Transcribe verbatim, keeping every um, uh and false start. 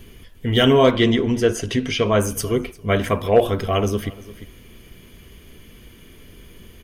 Im Januar gehen die Umsätze typischerweise zurück, weil die Verbraucher gerade so viel